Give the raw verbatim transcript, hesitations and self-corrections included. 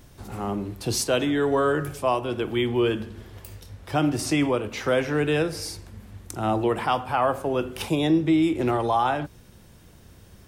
um, to study your word, Father, that we would come to see what a treasure it is. Uh, Lord, how powerful it can be in our lives.